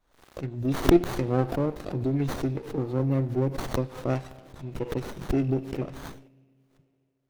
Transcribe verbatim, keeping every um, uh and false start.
Elle dispute ses rencontres à domicile au Ronald Water Park, d'une capacité de places.